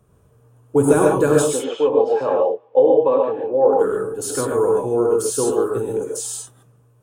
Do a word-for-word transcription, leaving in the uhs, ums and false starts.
Without Douster Swivel's help, Old Buck and Warrior discover a hoard of silver ingots.